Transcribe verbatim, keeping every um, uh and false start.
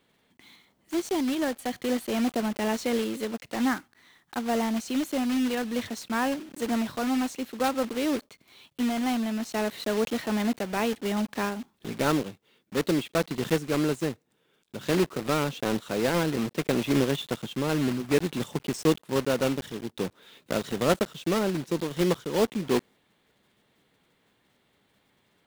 זה שאני לא הצלחתי לסיים את המטלה שלי זה בקטנה, אבל לאנשים מסוימים להיות בלי חשמל זה גם יכול ממש לפגוע בבריאות, אם אין להם למשל אפשרות לחמם את הבית ביום קר. לגמרי, בית המשפט התייחס גם לזה. לכן הוא קבע שההנחיה לנתק אנשים מרשת החשמל מנוגדת לחוק יסוד כבוד האדם וחירותו, ועל חברת החשמל למצוא דרכים אחרות לדאוג